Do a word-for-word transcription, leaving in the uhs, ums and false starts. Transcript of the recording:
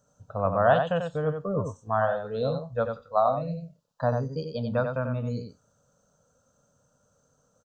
Collaborators will approve Mario Grill, Doctor Chloe Cassidy, and Doctor Medi